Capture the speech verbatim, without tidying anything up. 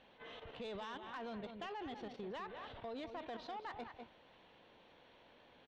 que van a donde está la necesidad. Hoy esa persona es